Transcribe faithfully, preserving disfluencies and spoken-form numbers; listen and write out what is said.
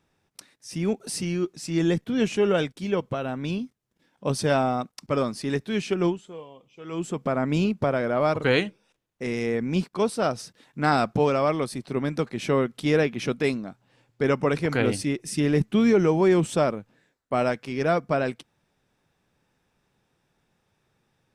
Si, si, si el estudio yo lo alquilo para mí, o sea, perdón, si el estudio yo lo uso, yo lo uso para mí, para grabar Ok. eh, mis cosas, nada, puedo grabar los instrumentos que yo quiera y que yo tenga. Pero, por ejemplo, Ok. si, si el estudio lo voy a usar para que gra- para alquilar